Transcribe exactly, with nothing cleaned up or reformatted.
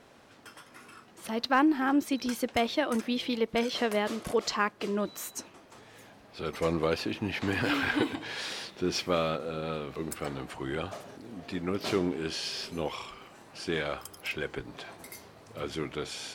Seit wann haben Sie diese Becher und wie viele Becher werden pro Tag genutzt? Seit wann weiß ich nicht mehr. Das war äh, irgendwann im Frühjahr. Die Nutzung ist noch sehr schleppend. Also das